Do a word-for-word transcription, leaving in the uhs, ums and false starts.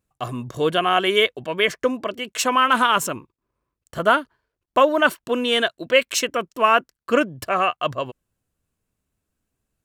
अहं भोजनालये उपवेष्टुं प्रतीक्षमाणः आसम्, तदा पौनःपुन्येन उपेक्षितत्वात् क्रुद्धः अभवम्।